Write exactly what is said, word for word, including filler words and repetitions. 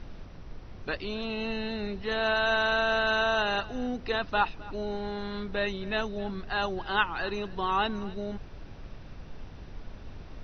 فإن جاءوك فاحكم بينهم أو أعرض عنهم